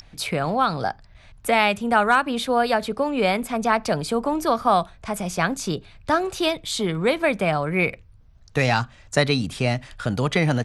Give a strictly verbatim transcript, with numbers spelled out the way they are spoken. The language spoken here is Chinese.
全忘了。在听到 Robbie 说要去公园参加整修工作后，他才想起当天是 Riverdale 日。对呀，在这一天，很多镇上的